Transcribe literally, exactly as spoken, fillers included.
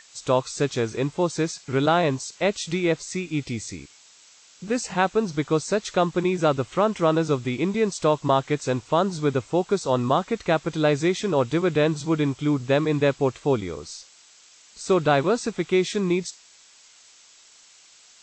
stocks such as Infosys, Reliance, H D F C et cetera. This happens because such companies are the front runners of the Indian stock markets, and funds with a focus on market capitalization or dividends would include them in their portfolios. So diversification needs